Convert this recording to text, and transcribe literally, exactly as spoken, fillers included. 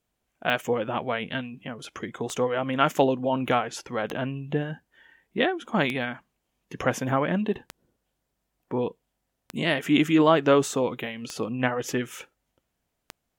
uh, for it that way, and you know, it was a pretty cool story. I mean, I followed one guy's thread, and uh, yeah, it was quite uh, depressing how it ended. But yeah, if you if you like those sort of games, sort of narrative